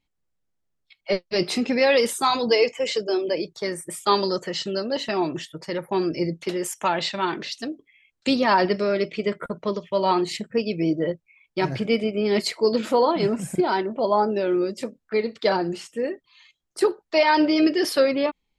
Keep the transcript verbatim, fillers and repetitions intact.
Evet, çünkü bir ara İstanbul'da ev taşıdığımda ilk kez İstanbul'a taşındığımda şey olmuştu. Telefon edip pide siparişi vermiştim. Bir geldi böyle pide kapalı falan şaka gibiydi. Ya pide dediğin açık olur falan ya nasıl yani falan diyorum. Böyle çok garip gelmişti. Çok beğendiğimi de söyleyemem.